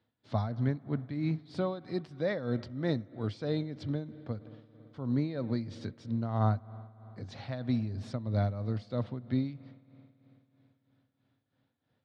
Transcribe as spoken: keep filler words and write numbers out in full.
five mint would be. So it, it's there, it's mint. We're saying it's mint, but for me at least, it's not as heavy as some of that other stuff would be.